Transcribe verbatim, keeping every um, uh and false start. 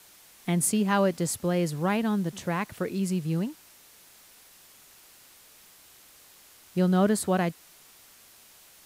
And see how it displays right on the track for easy viewing? You'll notice what I